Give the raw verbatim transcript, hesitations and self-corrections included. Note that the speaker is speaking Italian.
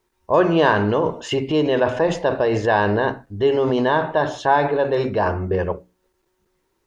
Ogni anno si tiene la festa paesana denominata Sagra del Gambero.